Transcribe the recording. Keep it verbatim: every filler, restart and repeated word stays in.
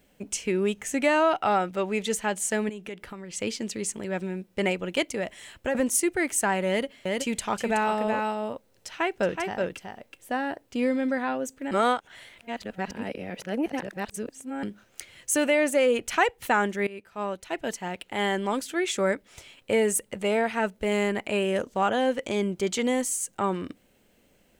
two weeks ago, uh, but we've just had so many good conversations recently. We haven't been able to get to it, but I've been super excited to talk to about, talk about Typo Tech. Typo Tech. Is that, do you remember how it was pronounced? So there's a type foundry called Typo Tech, and long story short is there have been a lot of indigenous um